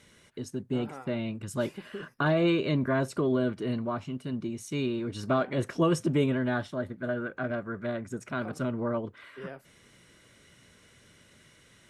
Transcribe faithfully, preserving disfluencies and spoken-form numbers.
is the big uh-huh. thing. Because like I in grad school lived in Washington, D C, which is about as close to being international I think that I've, I've ever been, because it's kind of its own world. Yeah.